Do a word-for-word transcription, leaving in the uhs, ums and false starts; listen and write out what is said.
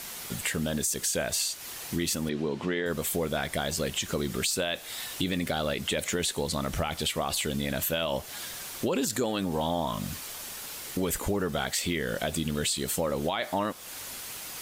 of tremendous success. Recently, Will Grier. Before that, guys like Jacoby Brissett. Even a guy like Jeff Driscoll's on a practice roster in the N F L. What is going wrong with quarterbacks here at the University of Florida? Why aren't